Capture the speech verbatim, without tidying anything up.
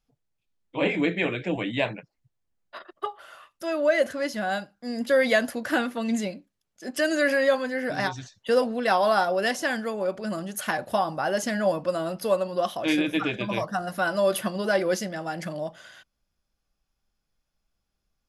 我还以为没有人跟我一样的。对，我也特别喜欢，嗯，就是沿途看风景，这真的就是要么就是哎呀是是是，觉得无聊了，我在现实中我又不可能去采矿吧，在现实中我又不能做那么多好对对吃的饭，那么好对对对对。看的饭，那我全部都在游戏里面完成喽。